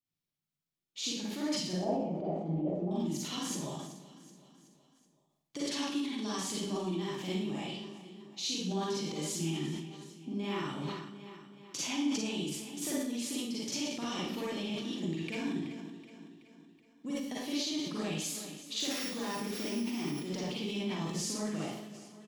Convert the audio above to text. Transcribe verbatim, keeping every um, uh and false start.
She preferred to delay her destiny as long as possible. The talking had lasted long enough anyway. She wanted this man. Now. Ten days suddenly seemed to tick by before they had even begun. With efficient grace, Sugar grabbed the same hand the Deputy held the sword with.